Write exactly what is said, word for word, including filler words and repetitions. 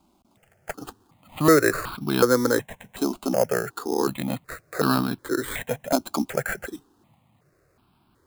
To do this, we eliminate the tilt and other coordinate parameters that add complexity.